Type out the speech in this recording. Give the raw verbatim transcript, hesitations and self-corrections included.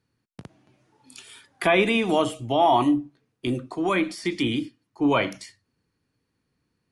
Khairi was born in Kuwait City, Kuwait.